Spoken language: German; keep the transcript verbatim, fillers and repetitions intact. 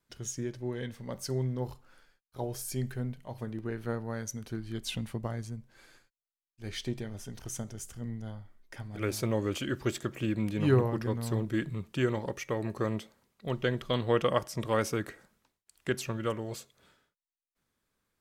interessiert, wo ihr Informationen noch rausziehen könnt, auch wenn die Waiver Wires natürlich jetzt schon vorbei sind. Vielleicht steht ja was Interessantes drin, da kann man... Vielleicht ja sind noch welche übrig geblieben, die noch ja, eine gute genau. Option bieten, die ihr noch abstauben könnt. Und denkt dran, heute achtzehn Uhr dreißig geht's schon wieder los.